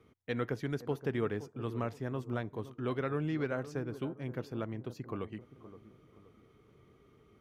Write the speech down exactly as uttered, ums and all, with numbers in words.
En ocasiones posteriores, los marcianos blancos lograron liberarse de su encarcelamiento psicológico.